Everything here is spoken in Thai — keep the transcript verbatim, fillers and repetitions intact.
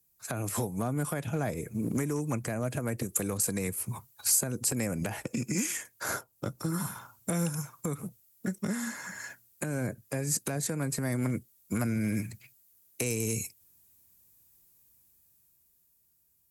สำหรับผมว่าไม่ค่อยเท่าไหร่ ไม่รู้เหมือนกันว่าทำไมถึงไปลงเสน่ห์เสเสน่ห์มันได้ เออ เออแล้วแล้วช่วงนั้นใช่ไหมมันมันเอ